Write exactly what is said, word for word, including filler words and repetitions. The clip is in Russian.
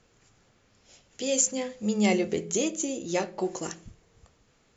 песня меня любят дети я кукла